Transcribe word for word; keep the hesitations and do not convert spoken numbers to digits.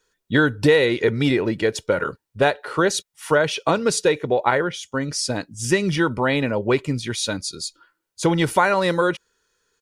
your day immediately gets better. That crisp, fresh, unmistakable Irish Spring scent zings your brain and awakens your senses. So when you finally emerge